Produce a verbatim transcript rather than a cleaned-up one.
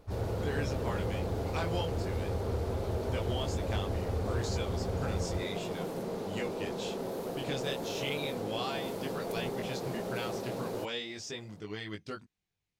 there is a part of me, I won't do it, that wants to copy Russo's pronunciation of Jokic, because that J and Y, different languages can be pronounced different ways. Same with the way with Dirk